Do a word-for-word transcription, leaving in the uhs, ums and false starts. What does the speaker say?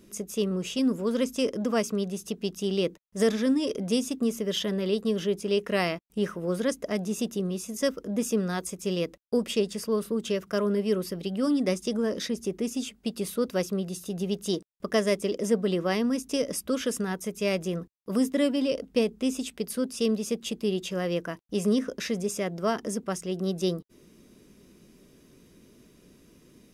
тридцать семь мужчин в возрасте до восьмидесяти пяти лет. Заражены десять несовершеннолетних жителей края. Их возраст от десяти месяцев до семнадцати лет. Общее число случаев коронавируса в регионе достигло шесть тысяч пятьсот восемьдесят девять. Показатель заболеваемости сто шестнадцать целых одна десятая. Выздоровели пять тысяч пятьсот семьдесят четыре человека, из них шестьдесят два за последний день.